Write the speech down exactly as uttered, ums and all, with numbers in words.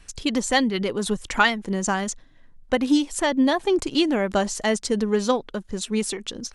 he descended, it was with triumph in his eyes, but he said nothing to either of us as to the result of his researches.